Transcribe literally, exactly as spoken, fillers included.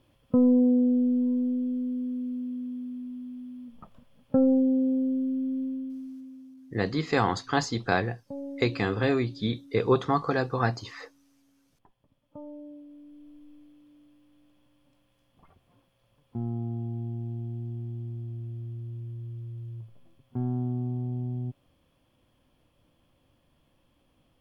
La différence principale est qu'un vrai wiki est hautement collaboratif.